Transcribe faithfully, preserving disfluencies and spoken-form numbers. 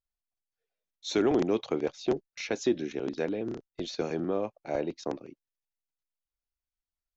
Selon une autre version, chassé de Jérusalem, il serait mort à Alexandrie.